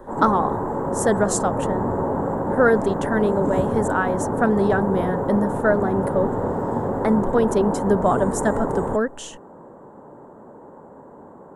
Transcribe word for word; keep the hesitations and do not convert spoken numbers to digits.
"Ah," said Rostopchín, hurriedly turning away his eyes from the young man in the fur-lined coat and pointing to the bottom step of the porch.